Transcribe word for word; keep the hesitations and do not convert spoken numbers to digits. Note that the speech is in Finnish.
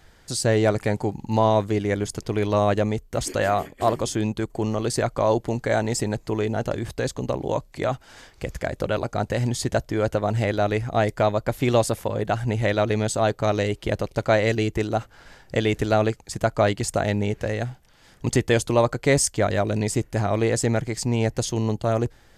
Sen jälkeen, kun maanviljelystä tuli laajamittaista ja alkoi syntyä kunnollisia kaupunkeja, niin sinne tuli näitä yhteiskuntaluokkia, ketkä ei todellakaan tehnyt sitä työtä, vaan heillä oli aikaa vaikka filosofoida, niin heillä oli myös aikaa leikkiä. Totta kai eliitillä, eliitillä oli sitä kaikista eniten. Ja, mutta sitten jos tullaan vaikka keskiajalle, niin sittenhän oli esimerkiksi niin, että sunnuntai oli